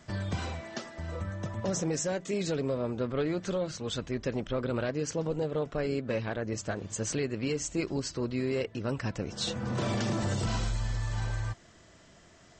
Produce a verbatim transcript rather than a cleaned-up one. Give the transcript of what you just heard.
osam je sati, želimo vam dobro jutro, slušate jutarnji program Radio Slobodna Evropa i B H radio stanica. Slijede vijesti, u studiju je Ivan Katavić.